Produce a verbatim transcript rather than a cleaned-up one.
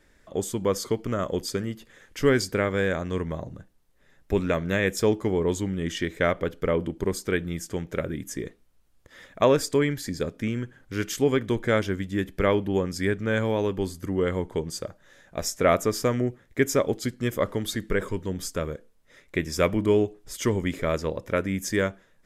osoba schopná oceniť, čo je zdravé a normálne. Podľa mňa je celkovo rozumnejšie chápať pravdu prostredníctvom tradície. Ale stojím si za tým, že človek dokáže vidieť pravdu len z jedného alebo z druhého konca a stráca sa mu, keď sa ocitne v akomsi prechodnom stave, keď zabudol, z čoho vychádzala tradícia